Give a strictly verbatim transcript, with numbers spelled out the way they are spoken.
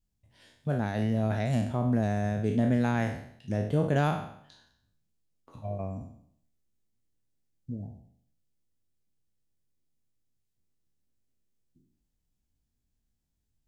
Với lại, ờ, hãng hàng không là Vietnam Airlines là chốt cái đó. Còn dạ,